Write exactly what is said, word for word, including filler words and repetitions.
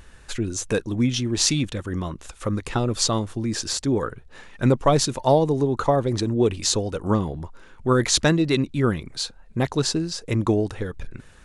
that Luigi received every month from the Count of San Felice's steward, and the price of all the little carvings in wood he sold at Rome, were expended in earrings, necklaces, and gold hairpins.